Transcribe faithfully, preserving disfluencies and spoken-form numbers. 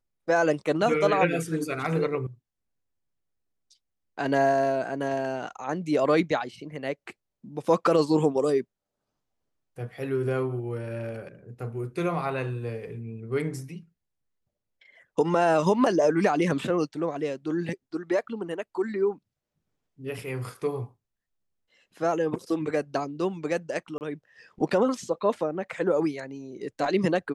فعلا كأنها طالعة من لاسموس، فيلم انا مش عايز كده؟ اجربها. انا انا عندي قرايبي عايشين هناك، بفكر ازورهم قريب. طب حلو ده و... طب وقلت لهم على ال... الوينجز دي؟ هما هما اللي قالوا لي عليها، مش انا اللي قلت لهم عليها. دول دول بياكلوا من هناك كل يوم. يا اخي يا بختهم. فعلا يا بختهم بجد، عندهم بجد اكل رهيب. وكمان الثقافه هناك حلوه قوي، يعني التعليم هناك